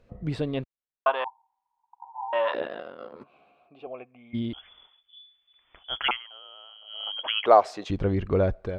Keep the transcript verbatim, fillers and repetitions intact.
bisogna entrare eh, diciamo le di classici tra virgolette.